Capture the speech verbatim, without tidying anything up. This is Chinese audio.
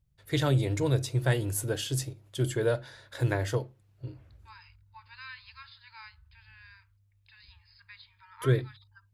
非常严重的侵犯隐私的事情，就觉得很难受。嗯，对，我觉得一个是这个就是就是隐私被侵犯了，二一对个是